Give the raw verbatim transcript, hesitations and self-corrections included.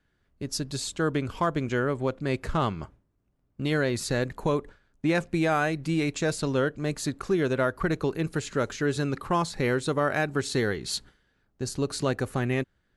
It's a disturbing harbinger of what may come. Nire said, quote, "The F B I D H S alert makes it clear that our critical infrastructure is in the crosshairs of our adversaries. This looks like a financial